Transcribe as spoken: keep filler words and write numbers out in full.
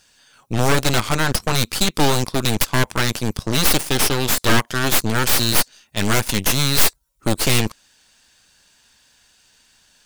More than one hundred twenty people, including top-ranking police officials, doctors, nurses, and refugees who came